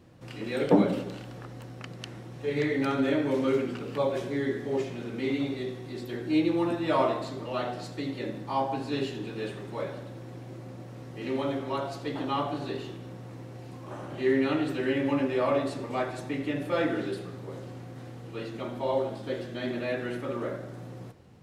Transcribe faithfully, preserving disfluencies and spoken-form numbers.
Any other questions? Okay, hearing none then, we'll move into the public hearing portion of the meeting. It, is there anyone in the audience who would like to speak in opposition to this request? Anyone who would like to speak in opposition? Hearing none, is there anyone in the audience who would like to speak in favor of this request? Please come forward and state your name and address for the record.